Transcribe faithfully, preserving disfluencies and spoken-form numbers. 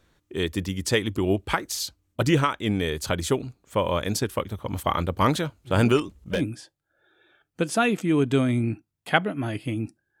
øh, det digitale bureau Pejts, og de har en øh, tradition for at ansætte folk, der kommer fra andre brancher, så han ved, hvad... But say if you were doing cabinet making